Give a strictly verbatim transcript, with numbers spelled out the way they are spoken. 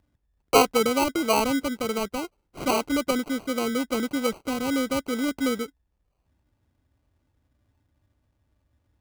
ఆ పొడవాటి వారాంతం తర్వాత షాపుల పనిచేసే వాళ్ళు పనికి వస్తారా లేదా తెలియట్లేదు.